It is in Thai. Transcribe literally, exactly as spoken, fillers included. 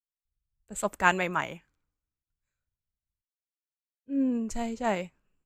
ประสบการณ์ใหม่ๆอืมใช่